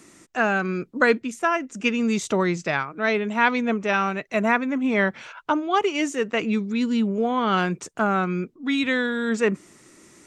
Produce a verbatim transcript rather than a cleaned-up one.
um, right, besides getting these stories down, right, and having them down and having them here, um, what is it that you really want um, readers and